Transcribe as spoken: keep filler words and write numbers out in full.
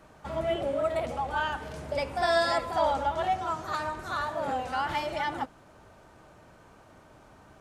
ก็ไม่รู้เห็นบอกว่าเด็กเสิร์ฟเสิร์ฟแล้วก็เรียกน้องค้าน้องค้าเลยก็ให้พี่อ้ำทำ